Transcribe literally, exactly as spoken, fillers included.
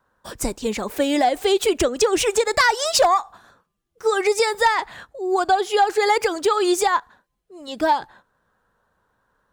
在天上飞来飞去拯救世界的大英雄。可是现在我倒需要谁来拯救一下？你看，